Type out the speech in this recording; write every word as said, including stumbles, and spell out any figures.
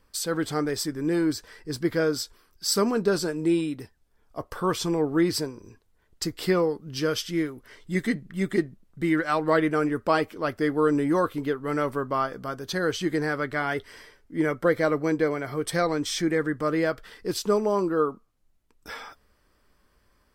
every time they see the news is because someone doesn't need a personal reason to kill just you. You could, you could be out riding on your bike like they were in New York and get run over by, by the terrorists. You can have a guy, you know, break out a window in a hotel and shoot everybody up. It's no longer,